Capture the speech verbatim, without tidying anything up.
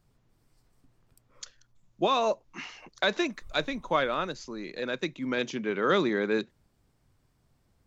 Well, I think I think quite honestly, and I think you mentioned it earlier, that